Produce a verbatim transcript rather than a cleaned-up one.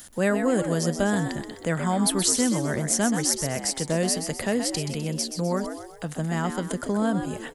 Where wood was abundant, their homes were similar in some respects to those of the coast Indians north of the mouth of the Columbia.